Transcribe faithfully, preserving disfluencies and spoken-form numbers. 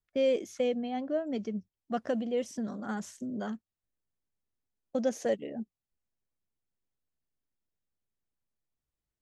de sevmeyen görmedim. Bakabilirsin ona aslında. O da sarıyor.